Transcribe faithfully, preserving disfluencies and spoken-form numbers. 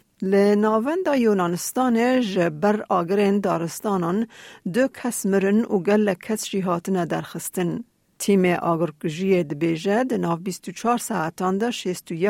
لناوند یونانستان جبر آگرین دارستانان دو کس مرن و گل کس جهاتنا درخستن. تیم آگرکجی دبیجه ده ناو بیست و چهار ساعتان ده شست و یک